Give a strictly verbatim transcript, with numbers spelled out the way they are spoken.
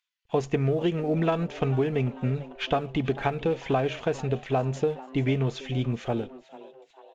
Aus dem moorigen Umland von Wilmington stammt die bekannte fleischfressende Pflanze, die Venusfliegenfalle.